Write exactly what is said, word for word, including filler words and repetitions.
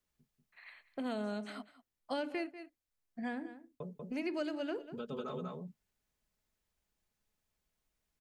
हाँ। और फिर, हाँ, नहीं नहीं, बोलो बोलो। बताओ बताओ।